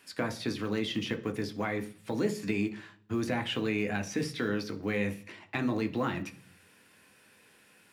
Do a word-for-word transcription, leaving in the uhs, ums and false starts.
discussed his relationship with his wife, Felicity, who's actually uh, sisters with Emily Blunt.